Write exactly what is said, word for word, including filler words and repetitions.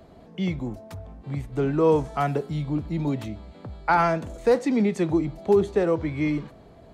eagle with the love and the eagle emoji. And thirty minutes ago, he posted up again